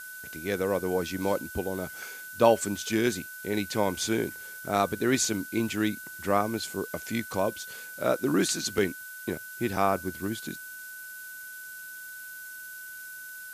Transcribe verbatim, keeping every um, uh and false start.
together, otherwise you mightn't pull on a Dolphins jersey anytime soon. Uh, but there is some injury dramas for a few clubs. Uh, the Roosters have been, you know, hit hard with Roosters.